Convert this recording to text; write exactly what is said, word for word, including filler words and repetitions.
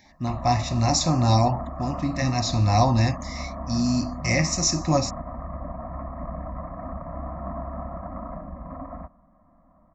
na parte nacional quanto internacional, né? E essa situação